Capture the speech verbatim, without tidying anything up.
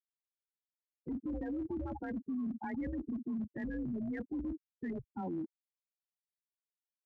El Senado forma parte del área metropolitana de Minneapolis Saint Paul.